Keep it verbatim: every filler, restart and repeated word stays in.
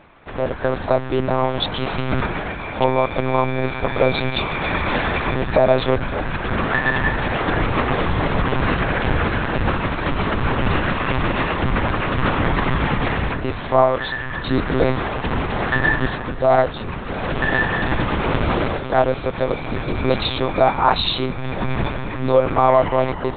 Cerca sabe não, esqueci. Coloca numa música pra gente interagir. Default, Tickler, dificuldade. Cara, essa tela simplesmente joga hash normal agora em